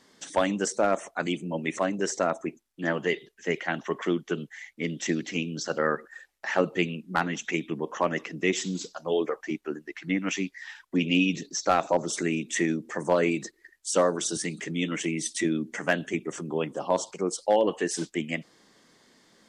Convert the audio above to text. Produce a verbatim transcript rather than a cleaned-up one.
find the staff, and even when we find the staff, we now they, they can't recruit them into teams that are helping manage people with chronic conditions and older people in the community. We need staff, obviously, to provide services in communities to prevent people from going to hospitals. All of this is being